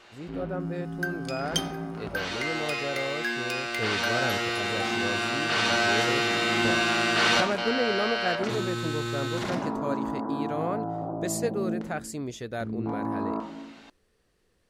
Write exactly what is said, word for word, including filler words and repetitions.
توضیح دادم بهتون و ادامه ماجرا که امیدوارم که ازش راضی تمدن ایلام قدیم رو بهتون گفتم گفتم که تاریخ ایران به سه دوره تقسیم میشه در اون مرحله.